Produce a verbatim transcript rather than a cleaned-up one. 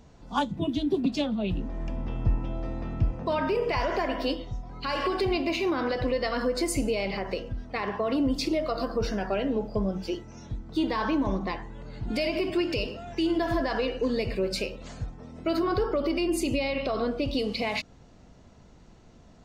আজ পর্যন্ত বিচার হয়নি। পরদিন তেরো তারিখে হাইকোর্টের নির্দেশে মামলা তুলে দেওয়া হয়েছে সিবিআই এর হাতে। তারপরই মিছিলের কথা ঘোষণা করেন মুখ্যমন্ত্রী। কি দাবি মমতার? ডেরেকের টুইটে তিন দফা দাবির উল্লেখ রয়েছে। প্রথমত, প্রতিদিন সিবিআই এর তদন্তে কি উঠে আসে